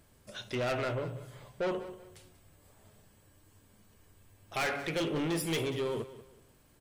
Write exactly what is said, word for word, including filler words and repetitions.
हथियार ना हो। और आर्टिकल उन्नीस में ही जो